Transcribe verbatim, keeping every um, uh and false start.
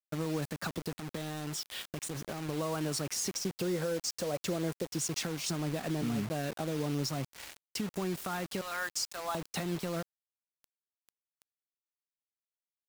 with a couple different bands. Like on the low end, it was like sixty-three hertz to like two hundred fifty-six hertz or something like that. And then mm. like the other one was like two point five kilohertz to like ten kilohertz.